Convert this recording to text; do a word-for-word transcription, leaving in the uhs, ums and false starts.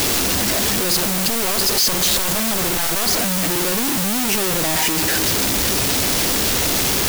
Les quanties s'exposen agrupades en criteri biogeogràfic.